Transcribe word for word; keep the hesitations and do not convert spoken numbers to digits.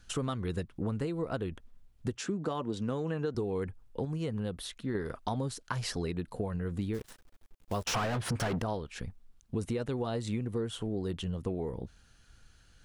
to remember that when they were uttered, the true God was known and adored only in an obscure, almost isolated corner of the earth, while triumphant idolatry was the otherwise universal religion of the world.